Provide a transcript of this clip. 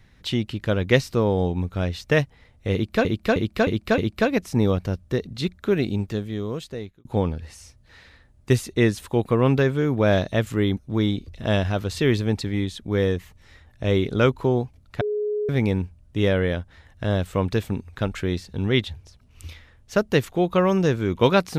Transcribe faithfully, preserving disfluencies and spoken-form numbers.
地域からゲストをお迎えして、えー、1ヶ月にわたってじっくりインタビューをしていくコーナーです。This is Fukuoka Rendezvous, where every we uh, have a series of interviews with a local living in the area uh, from different countries and regions. さて、福岡ロンデブーごがつ